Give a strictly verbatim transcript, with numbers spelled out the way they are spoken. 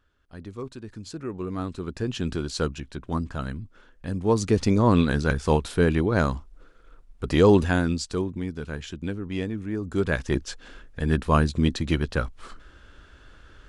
I devoted a considerable amount of attention to the subject at one time, and was getting on, as I thought, fairly well. But the old hands told me that I should never be any real good at it, and advised me to give it up.